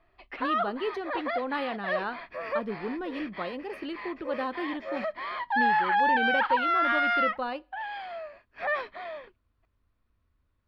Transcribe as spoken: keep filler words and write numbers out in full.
நீ பங்கி ஜம்பிங் போனாயா நாயா? அது உண்மையில் பயங்கர சிலிர்ப்பூட்டுவதாக இருக்கும். நீ ஒவ்வொரு நிமிடத்தையும் அனுபவித்திருப்பாய்.